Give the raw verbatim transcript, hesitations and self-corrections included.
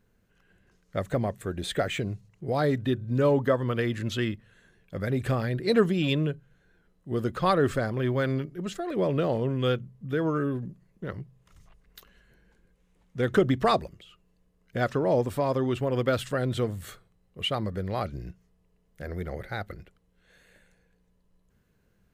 have come up for discussion. Why did no government agency of any kind intervene with the Cotter family when it was fairly well known that there were, you know, there could be problems? After all, the father was one of the best friends of Osama bin Laden, and we know what happened.